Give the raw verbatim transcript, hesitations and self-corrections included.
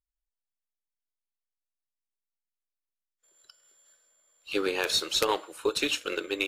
Here we have some sample footage from the Mini